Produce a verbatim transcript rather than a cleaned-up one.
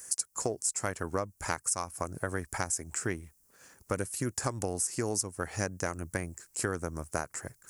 Colts try to rub packs off on every passing tree, but a few tumbles heels over head down a bank cure them of that trick.